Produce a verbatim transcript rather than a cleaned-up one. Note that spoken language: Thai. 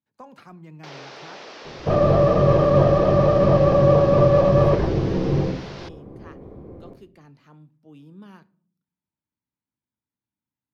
ต้องทำยังไงล่ะครับเองค่ะก็คือการทำปุ๋ยหมัก